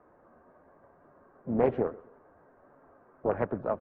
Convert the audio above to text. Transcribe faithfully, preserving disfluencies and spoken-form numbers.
measure what happens after